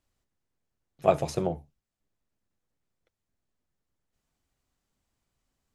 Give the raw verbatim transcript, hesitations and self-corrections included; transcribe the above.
Ouais, forcément.